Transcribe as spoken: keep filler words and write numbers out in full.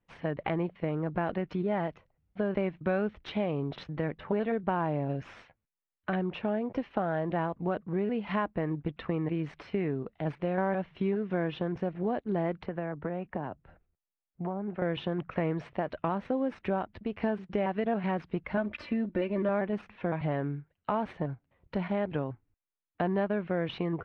said anything about it yet, though they've both changed their Twitter bios. I'm trying to find out what really happened between these two, as there are a few versions of what led to their breakup. One version claims that Asa was dropped because Davido has become too big an artist for him, Asa, to handle. Another version